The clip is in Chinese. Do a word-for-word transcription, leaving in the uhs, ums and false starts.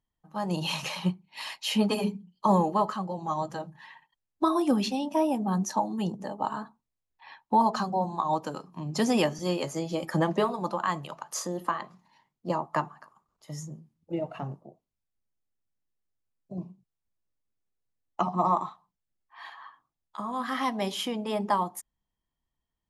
不然你也可以去练。哦，我有看过猫的，猫有些应该也蛮聪明的吧？我有看过猫的，嗯，就是也是也是一些可能不用那么多按钮吧，吃饭要干嘛干嘛，就是我有看过。嗯，哦哦哦，哦，他还没训练到。